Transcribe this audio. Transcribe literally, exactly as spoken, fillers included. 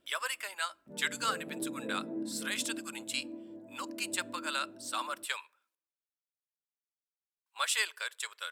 ఎవరికైనా చెడుగా అనిపించకుండా శ్రేష్ఠత గురించి నొక్కి చెప్పగల సామర్థ్యం మషేల్కర్ చెబుతారు.